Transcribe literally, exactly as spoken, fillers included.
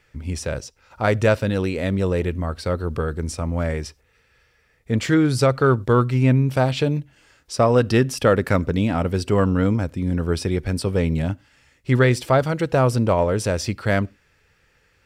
He says, I definitely emulated Mark Zuckerberg in some ways. In true Zuckerbergian fashion, Saleh did start a company out of his dorm room at the University of Pennsylvania. He raised five hundred thousand dollars as he crammed